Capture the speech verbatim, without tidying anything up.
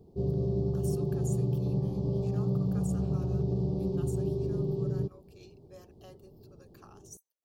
Asuka Sekine, Hiroko Kasahara, and Masahiro Kuranoki were added to the cast.